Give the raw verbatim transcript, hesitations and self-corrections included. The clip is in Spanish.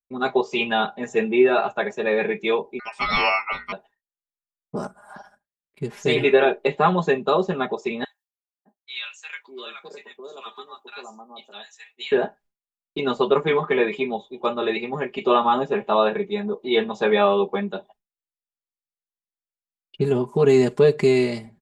una cocina encendida hasta que se le derritió y Buah, qué sí, feo. literal, estábamos sentados en la cocina y él se recostó de la cocina y puso la mano atrás y estaba encendida. Y nosotros fuimos que le dijimos, y cuando le dijimos él quitó la mano y se le estaba derritiendo y él no se había dado cuenta. Qué locura. Y después que